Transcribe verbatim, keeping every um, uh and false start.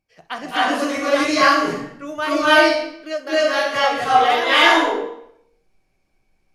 อ่านหนังสือมาหรือยังรู้ไหมเรื่องนั้นเกิดขึ้นแล้ว